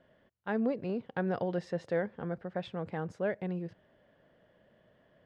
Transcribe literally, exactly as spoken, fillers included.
I'm Whitney. I'm the oldest sister. I'm a professional counselor and a youth